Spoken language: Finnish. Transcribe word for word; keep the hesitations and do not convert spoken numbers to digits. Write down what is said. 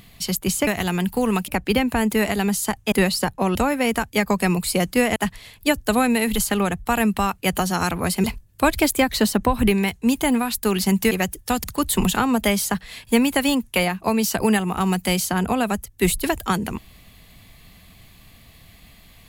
se työelämän kulma pidempään työelämässä ja työssä olla toiveita ja kokemuksia työelämästä, jotta voimme yhdessä luoda parempaa ja tasa-arvoisemme. Podcast-jaksossa pohdimme, miten vastuullisen työivät tot kutsumusammateissa ja mitä vinkkejä omissa unelma-ammateissaan olevat pystyvät antamaan.